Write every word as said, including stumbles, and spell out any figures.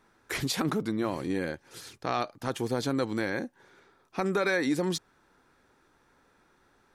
괜찮거든요. 예. 다, 다 조사하셨나 보네. 한 달에 이삼십,